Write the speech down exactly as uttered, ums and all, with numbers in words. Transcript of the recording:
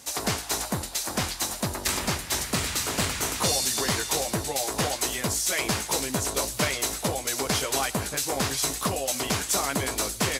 Call me weird, call me wrong, call me insane, call me Mister Vain, call me what you like, as long as you call me time and again.